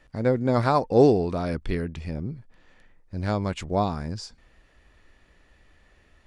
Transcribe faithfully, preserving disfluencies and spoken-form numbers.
I don't know how old I appeared to him, and how much wise.